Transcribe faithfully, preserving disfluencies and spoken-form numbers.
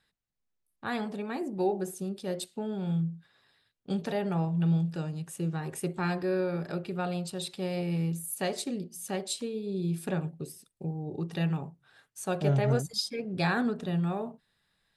Ah, é um trem mais bobo, assim, que é tipo um, um trenó na montanha que você vai, que você paga, é o equivalente, acho que é sete, li- sete francos o, o trenó. Só que até Aham. você chegar no trenó,